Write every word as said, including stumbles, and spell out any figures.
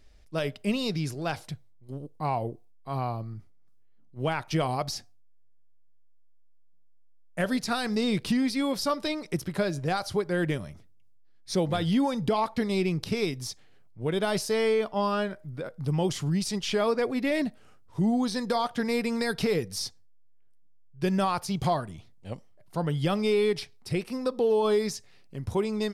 like any of these left uh, um, whack jobs, every time they accuse you of something, it's because that's what they're doing. So by you indoctrinating kids, what did I say on the, the most recent show that we did? Who was indoctrinating their kids? The Nazi Party. Yep. From a young age, taking the boys and putting them